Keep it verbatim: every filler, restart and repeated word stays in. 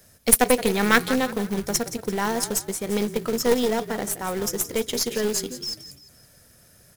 Esta pequeña máquina con juntas articuladas fue especialmente concebida para establos estrechos y reducidos.